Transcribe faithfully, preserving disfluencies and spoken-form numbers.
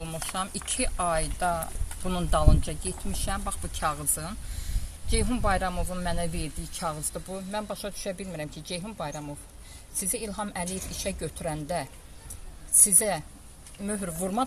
olmuşam. iki ayda bunun dalınca getmişəm. Bax bu kağızın. Ceyhun Bayramovun mənə verdiyi kağızdır bu. Mən başa düşə bilmirəm ki, Ceyhun Bayramov sizi İlham Əliyev işə götürəndə sizə möhür vurmadı.